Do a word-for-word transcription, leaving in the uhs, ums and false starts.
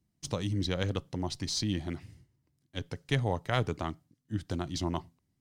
ihmisiä ehdottomasti siihen, että kehoa käytetään yhtenä isona